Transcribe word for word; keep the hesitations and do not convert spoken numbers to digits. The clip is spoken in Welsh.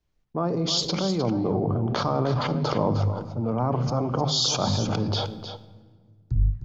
Mae eu straeon nhw yn cael eu hadrodd yn yr ardd arddangosfa hefyd.